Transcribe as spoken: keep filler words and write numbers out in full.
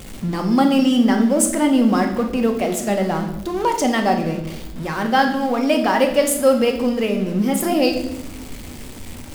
ನಮ್ಮನೇಲಿ ನನಗೋಸ್ಕರ ನೀವು ಮಾಡಿಕೊಟ್ಟಿರೋ ಕೆಲಸಗಳೆಲ್ಲ ತುಂಬ ಚೆನ್ನಾಗಾಗಿವೆ. ಯಾರಿಗಾದ್ರೂ ಒಳ್ಳೆ ಗಾರೆ ಕೆಲಸದವ್ರು ಬೇಕು ಅಂದರೆ ನಿಮ್ಮ ಹೆಸರೇ ಹೇಳಿ.